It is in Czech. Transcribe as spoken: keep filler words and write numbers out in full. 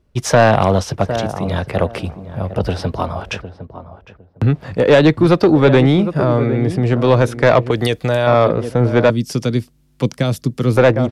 více, ale zase pak říct i nějaké roky, jo, protože jsem plánovač. Mhm. Já děkuji za to uvedení. Myslím, že bylo hezké a podnětné a jsem zvědavý, co tady v podcastu prozradí.